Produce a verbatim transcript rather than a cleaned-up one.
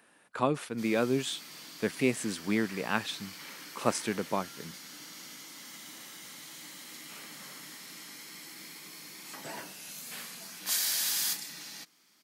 Kauf and the others, their faces weirdly ashen, clustered about him.